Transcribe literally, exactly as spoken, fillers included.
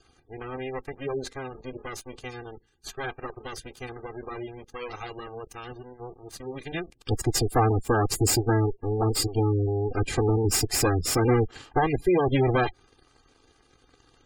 You know what I mean? I think we always kind of do the best we can and scrap it up the best we can with everybody, and we play at a high level at times, and we'll, we'll see what we can do. Let's get some final thoughts. This event, and once again, a tremendous success. I know on the field you have a